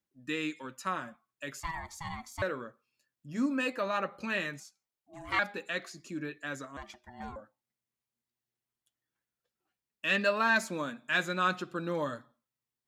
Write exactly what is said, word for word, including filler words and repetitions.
day or time, et cetera, et cetera, et cetera. You make a lot of plans. You have to execute it as an entrepreneur. And the last one, as an entrepreneur,